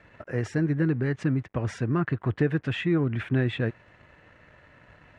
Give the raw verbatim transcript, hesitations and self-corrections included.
סנדי דנה בעצם התפרסמה ככותבת השיר עוד לפני שהיא...